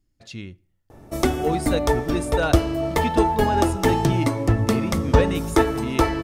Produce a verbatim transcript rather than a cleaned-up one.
Oysa Kıbrıs'ta iki toplum arasındaki derin güven eksikliği